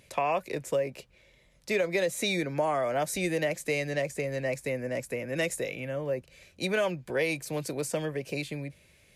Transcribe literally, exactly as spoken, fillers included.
talk, it's like, dude, I'm going to see you tomorrow, and I'll see you the next day, and the next day, and the next day, and the next day, and the next day, you know? Like, even on breaks, once it was summer vacation, we